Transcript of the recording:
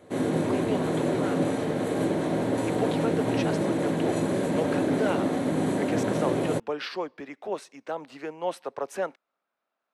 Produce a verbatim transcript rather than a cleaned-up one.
Непременно туда надо. И Боги в этом участвовать готовы. Но когда, как я сказал, идет большой перекос, и там девяносто процентов